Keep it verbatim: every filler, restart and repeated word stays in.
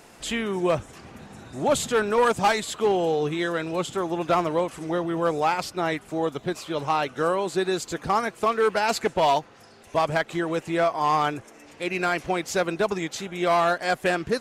to Worcester North High School here in Worcester, a little down the road from where we were last night for the Pittsfield High girls. It is Taconic Thunder basketball. Bob Heck here with you on eighty-nine point seven W T B R F M Pittsfield.